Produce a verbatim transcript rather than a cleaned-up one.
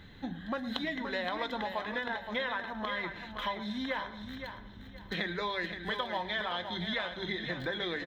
มันเหี้ยอยู่แล้วเราจะมองเขาในแง่ร้ายทำไมเขาเหี้ยเห็นเลยไม่ต้องมองแง่ร้ายคือเหี้ยคือเห็นเห็นได้เลย